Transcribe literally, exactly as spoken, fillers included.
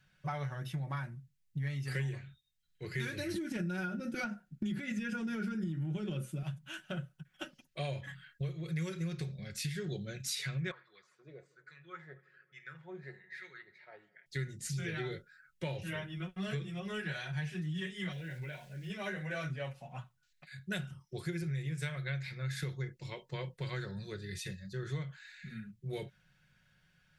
八个小时听我骂你，你愿意接受吗？可以，我可以。对，但是就简单啊，那对吧？你可以接受，那就说你不会裸辞啊。哦，我我你我你我懂了。其实我们强调裸辞这个词，更多是你能否忍受这个差异感，就是你自己的这个抱负。是啊，你能不能你能不能忍，还是你一一秒都忍不了的？你一秒忍不了，你就要跑啊。那我可以这么理解，因为咱们刚才谈到社会不好不好不好找工作这个现象，就是说，嗯，我